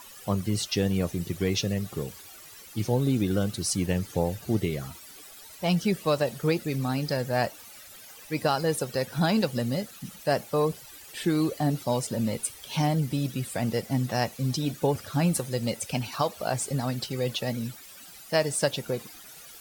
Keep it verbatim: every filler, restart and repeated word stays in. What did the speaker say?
on this journey of integration and growth, if only we learn to see them for who they are. Thank you for that great reminder that regardless of the kind of limit, that both true and false limits can be befriended, and that indeed both kinds of limits can help us in our interior journey. That is such a great